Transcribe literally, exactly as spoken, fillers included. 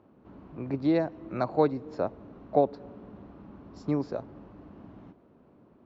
где находится кот снился